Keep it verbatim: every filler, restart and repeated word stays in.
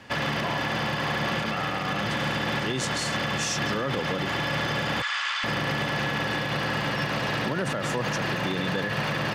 Jesus, you struggle, buddy. I wonder if our fork truck would be any better.